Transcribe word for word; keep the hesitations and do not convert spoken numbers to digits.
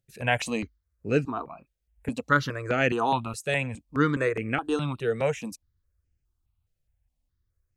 and actually live my life. Because depression, anxiety, all of those things, ruminating, not dealing with your emotions,